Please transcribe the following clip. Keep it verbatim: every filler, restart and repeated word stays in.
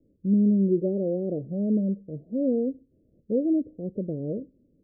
meaning you got a lot of hormones for hair, we're going to talk about